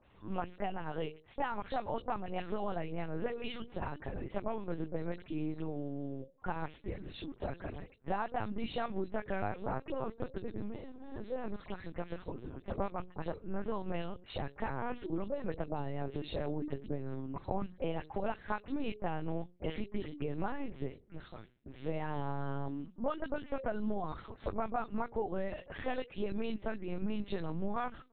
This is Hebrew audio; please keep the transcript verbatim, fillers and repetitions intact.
מסקנה, הרי סתם עכשיו עוד פעם אני אחזור על העניין הזה, מישהו צעק עליי, סבבה, וזה באמת כאילו כעסתי על זה שהוא צעק עליי. ואז עמדי שם והוא צעק עליי, ואת לא, זה אני הולך לכם ככה חוזר, סבבה. עכשיו, מה זה אומר? שהכעס הוא לא באמת הבעיה הזה שהוא התעצבן לנו, נכון? אלא כל אחת מאיתנו, איך היא תרגמה את זה. נכון. וה... בואו נדבר קצת על מוח, סבבה, מה קורה? חלק ימין, צד ימין של המוח,